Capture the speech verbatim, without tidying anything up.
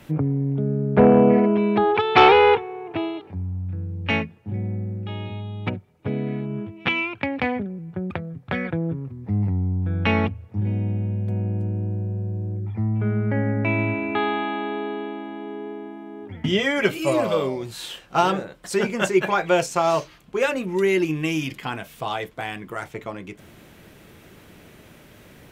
Beautiful. Um, yeah. So you can see, quite versatile. We only really need kind of five band graphic on a guitar.